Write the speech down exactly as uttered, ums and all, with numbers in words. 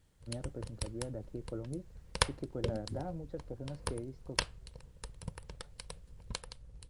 representativa de aquí de Colombia, y que pues la verdad muchas personas que he visto